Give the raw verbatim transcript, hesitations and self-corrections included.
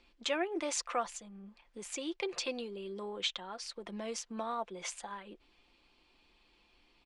During this crossing, the sea continually launched us with the most marvelous sight.